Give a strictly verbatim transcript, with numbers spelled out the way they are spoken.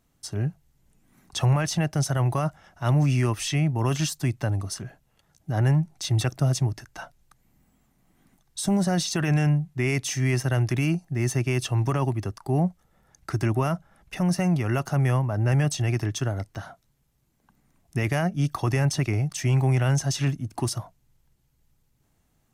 것을, 정말 친했던 사람과 아무 이유 없이 멀어질 수도 있다는 것을 나는 짐작도 하지 못했다. 스무 살 시절에는 내 주위의 사람들이 내 세계의 전부라고 믿었고 그들과 평생 연락하며 만나며 지내게 될 줄 알았다. 내가 이 거대한 책의 주인공이라는 사실을 잊고서